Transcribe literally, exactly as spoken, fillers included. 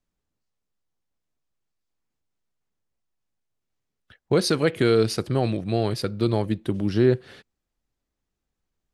Ouais, c'est vrai que ça te met en mouvement et ça te donne envie de te bouger.